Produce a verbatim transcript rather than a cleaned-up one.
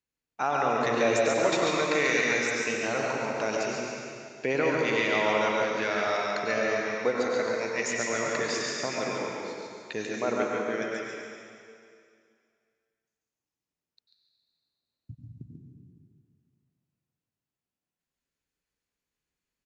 Ah, no, que la de Star Wars fue una que reestrenaron como tal, sí. Pero eh, ahora pues ya crearon, bueno, sacaron esta nueva que es Thunderbolts, que es de Marvel, obviamente.